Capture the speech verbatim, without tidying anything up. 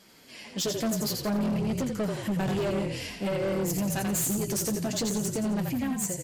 że w ten sposób łamiemy nie tylko bariery e, związane z niedostępnością ze względu na finanse.